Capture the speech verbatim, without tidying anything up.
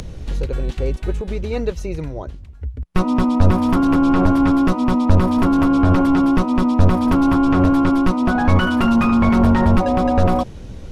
instead of any fates, which will be the end of season one.